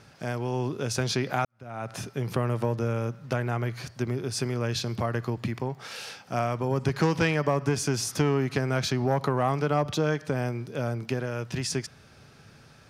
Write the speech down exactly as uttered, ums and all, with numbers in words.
And we'll essentially add that in front of all the dynamic simulation particle people. Uh, but what the cool thing about this is too, you can actually walk around an object and, and get a three sixty